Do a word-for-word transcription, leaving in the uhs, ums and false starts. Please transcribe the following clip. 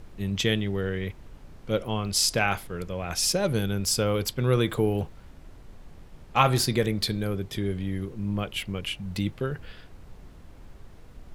in January, but on staff for the last seven. And so it's been really cool, obviously getting to know the two of you much, much deeper.